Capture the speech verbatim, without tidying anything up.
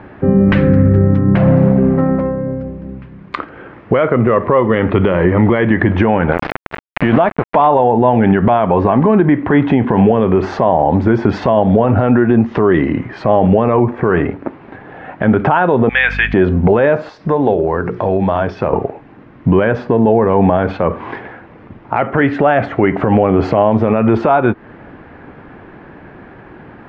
Welcome to our program today. I'm glad you could join us. If you'd like to follow along in your Bibles, I'm going to be preaching from one of the Psalms. This is Psalm one hundred three, Psalm one oh three. And the title of the message is, Bless the Lord, O my soul. Bless the Lord, O my soul. I preached last week from one of the Psalms, and I decided